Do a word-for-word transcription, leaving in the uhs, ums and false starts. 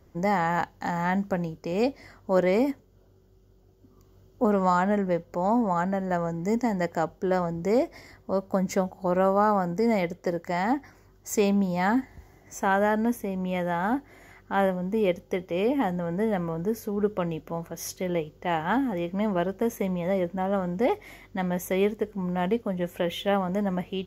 வந்து ஆன் பண்ணிவிட்டு ஒரு ஒரு வானல் வைப்போம். வானலில் வந்து நான் அந்த கப்பில் வந்து கொஞ்சம் குறைவாக வந்து நான் எடுத்திருக்கேன் சேமியா, சாதாரண சேமியா தான். அதை வந்து எடுத்துகிட்டு அதை வந்து நம்ம வந்து சூடு பண்ணிப்போம் ஃபஸ்ட்டு லைட்டாக. அது ஏற்கனவே வறுத்த சேமியா தான், இருந்தாலும் வந்து நம்ம செய்கிறதுக்கு முன்னாடி கொஞ்சம் ஃப்ரெஷ்ஷாக வந்து நம்ம ஹீட்